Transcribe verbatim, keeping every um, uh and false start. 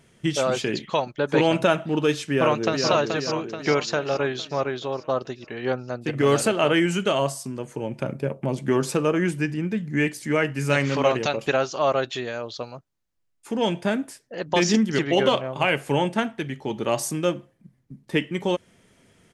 Hiçbir ya, şey. Komple frontend burada hiçbir yerde. Frontend sadece yerde, bu yerde. Görsel arayüz marayüz oralarda giriyor. Yönlendirmeler. Görsel arayüzü de aslında frontend yapmaz. Görsel arayüz dediğinde U X U I designer'lar yapar. Frontend biraz aracı ya o zaman. Frontend e, dediğim gibi, gibi o da ama. Hayır, frontend de bir kodur. Aslında teknik olarak